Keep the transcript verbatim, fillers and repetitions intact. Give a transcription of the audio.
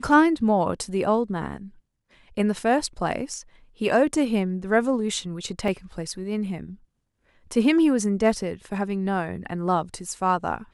inclined more to the old man. In the first place, he owed to him the revolution which had taken place within him. To him he was indebted for having known and loved his father.